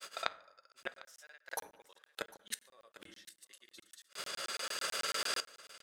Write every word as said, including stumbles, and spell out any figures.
Це такого, такого дійсно більшість, які